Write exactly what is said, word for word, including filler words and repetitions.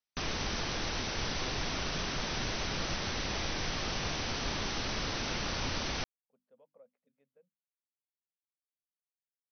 كنت باقرأ كتير جدًا.